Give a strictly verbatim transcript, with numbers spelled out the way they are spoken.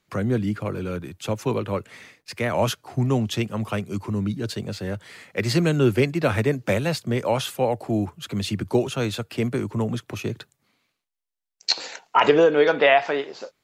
Premier League-hold eller et topfodboldhold, skal også kunne nogle ting omkring økonomi og ting og sager. Er det simpelthen nødvendigt at have den ballast med også for at kunne, skal man sige, begå sig i så kæmpe økonomisk projekt? Ej, det ved jeg nu ikke, om det er, for